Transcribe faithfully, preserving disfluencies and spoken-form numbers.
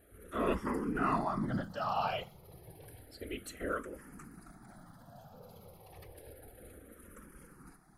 Oh no, I'm gonna die. It's gonna be terrible.